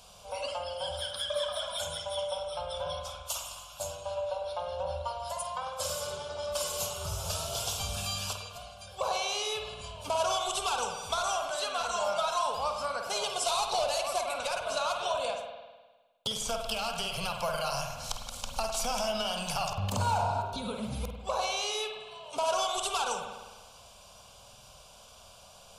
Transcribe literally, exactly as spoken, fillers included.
सब क्या देखना पड़ रहा है? अच्छा है मैं अंधा। भाई मारो मुझे मारो।